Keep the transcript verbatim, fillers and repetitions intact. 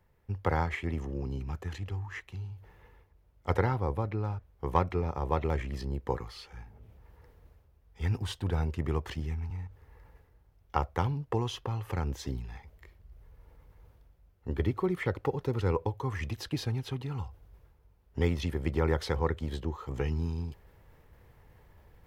Prášili vůní mateři doušky a tráva vadla, vadla a vadla žízní po rose. Jen u studánky bylo příjemně a tam polospal Francínek. Kdykoliv však pootevřel oko, vždycky se něco dělo. Nejdříve viděl, jak se horký vzduch vlní,